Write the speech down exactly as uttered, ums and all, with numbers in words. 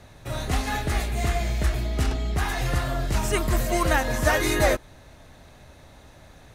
Sinkufuna nizalile